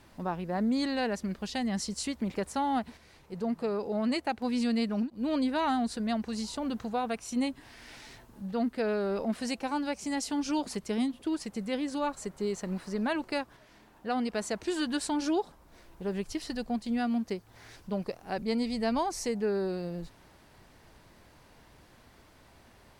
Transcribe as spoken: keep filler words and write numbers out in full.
On va arriver à mille la semaine prochaine et ainsi de suite, mille quatre cents. Et donc euh, on est approvisionné. Donc nous on y va, hein, on se met en position de pouvoir vacciner. Donc euh, on faisait quarante vaccinations jour, c'était rien du tout, c'était dérisoire, c'était, ça nous faisait mal au cœur. Là on est passé à plus de deux cents jours et l'objectif c'est de continuer à monter. Donc bien évidemment c'est de...